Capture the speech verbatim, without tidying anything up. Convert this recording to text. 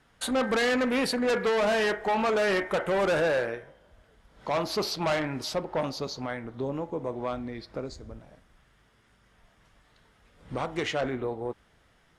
इसमें ब्रेन भी इसलिए दो है, एक कोमल है एक कठोर है। कॉन्शियस माइंड, सब कॉन्शियस माइंड, दोनों को भगवान ने इस तरह से बनाया। भाग्यशाली लोग होते